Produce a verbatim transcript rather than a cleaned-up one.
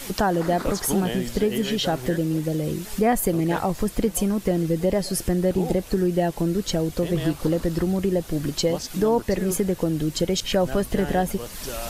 totale de aproximativ treizeci și șapte de mii de lei. De asemenea, au fost reținute în vederea suspendării dreptului de a conduce autovehicule pe drumurile publice două permise de conducere și au fost retrase